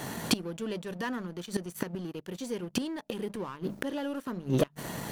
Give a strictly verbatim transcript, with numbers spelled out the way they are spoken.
Giulia e Giordano hanno deciso di stabilire precise routine e rituali per la loro famiglia.